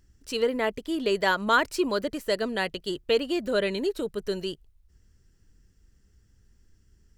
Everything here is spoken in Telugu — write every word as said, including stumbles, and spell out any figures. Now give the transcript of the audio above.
చివరి నాటికి లేదా మార్చి మొదటి సగం నాటికి పెరిగే ధోరణిని చూపుతుంది.